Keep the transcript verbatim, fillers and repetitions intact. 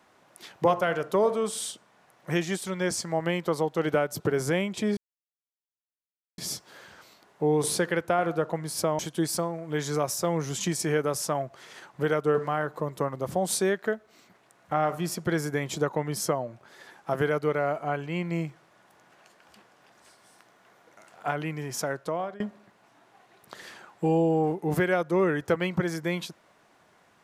Boa tarde a todos. Registro nesse momento as autoridades presentes. O secretário da Comissão Constituição, Legislação, Justiça e Redação, o vereador Marco Antônio da Fonseca. A vice-presidente da comissão, a vereadora Aline, Aline Sartori. O, o vereador e também presidente